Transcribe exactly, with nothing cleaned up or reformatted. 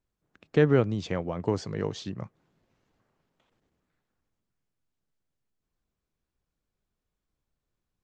Gabriel，你以前有玩过什么游戏吗？